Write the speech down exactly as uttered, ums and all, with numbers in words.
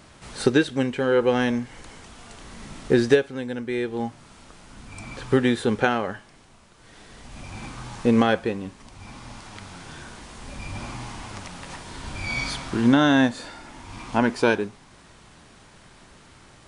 So this wind turbine is definitely going to be able to produce some power, in my opinion. It's pretty nice. I'm excited.